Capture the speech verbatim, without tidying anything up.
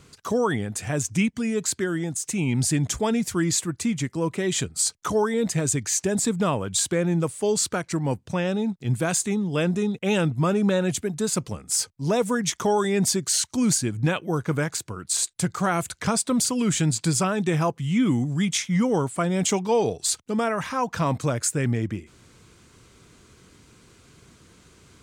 Corient has deeply experienced teams in twenty-three strategic locations. Corient has extensive knowledge spanning the full spectrum of planning, investing, lending, and money management disciplines. Leverage Corient's exclusive network of experts to craft custom solutions designed to help you reach your financial goals, no matter how complex they may be.